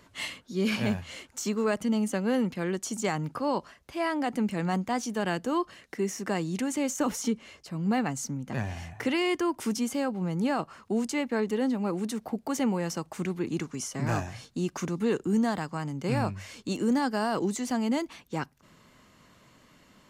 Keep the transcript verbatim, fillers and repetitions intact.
예, 네. 지구 같은 행성은 별로 치지 않고 태양 같은 별만 따지더라도 그 수가 이루 셀 수 없이 정말 많습니다. 네. 그래도 굳이 세어보면요. 우주의 별들은 정말 우주 곳곳에 모여서 그룹을 이루고 있어요. 네. 이 그룹을 은하라고 하는데요. 음. 이 은하가 우주상에는 약